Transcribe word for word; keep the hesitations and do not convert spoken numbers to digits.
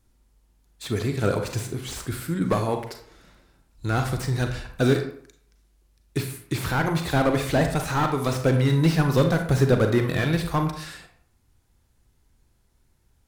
Ich überlege gerade, ob ich das, ob ich das Gefühl überhaupt nachvollziehen kann. Also ich, ich frage mich gerade, ob ich vielleicht was habe, was bei mir nicht am Sonntag passiert, aber dem ähnlich kommt.